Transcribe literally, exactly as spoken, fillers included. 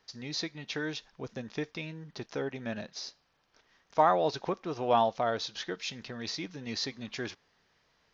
new signatures within fifteen to thirty minutes. Firewalls equipped with a Wildfire subscription can receive the new signatures